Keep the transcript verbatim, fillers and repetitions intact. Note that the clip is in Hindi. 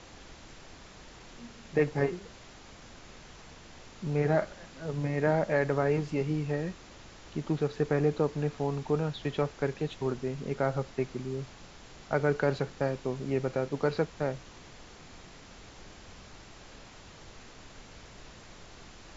देख भाई, मेरा मेरा एडवाइस यही है कि तू सबसे पहले तो अपने फोन को ना स्विच ऑफ करके छोड़ दे एक आध हफ्ते के लिए। अगर कर सकता है तो ये बता, तू कर सकता है?